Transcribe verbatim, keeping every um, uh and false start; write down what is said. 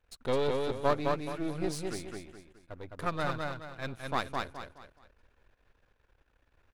Goeth the body through history, a becomer and fighter.